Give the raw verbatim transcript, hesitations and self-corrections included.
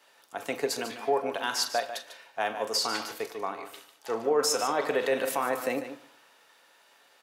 I think it's an important aspect um, of the scientific life. The rewards that I could identify, I think,